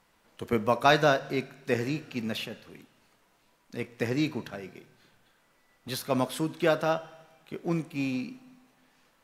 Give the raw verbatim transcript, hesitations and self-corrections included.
तो फिर बाकायदा एक तहरीक की नशत हुई, एक तहरीक उठाई गई जिसका मकसूद क्या था कि उनकी